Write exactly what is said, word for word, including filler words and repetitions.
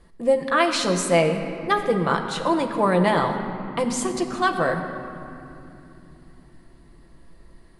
Then I shall say, nothing much, only Coronel. I'm such a clever.